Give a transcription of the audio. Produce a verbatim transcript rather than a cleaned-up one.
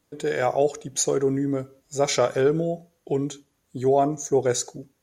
er auch die Pseudonyme Sascha Elmo und Ioan Florescu.